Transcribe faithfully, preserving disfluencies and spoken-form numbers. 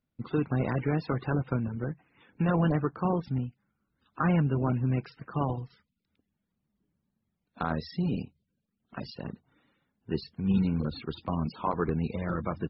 include my address or telephone number, no one ever calls me. I am the one who makes the calls. I see, I said. This meaningless response hovered in the air above the